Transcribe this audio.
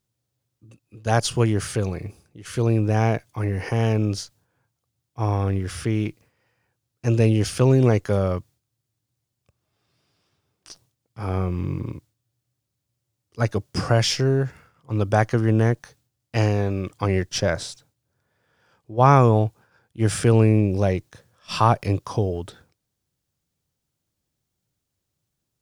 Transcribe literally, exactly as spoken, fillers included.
That's what you're feeling. You're feeling that on your hands, on your feet, and then you're feeling like a um like a pressure on the back of your neck and on your chest, while you're feeling like hot and cold.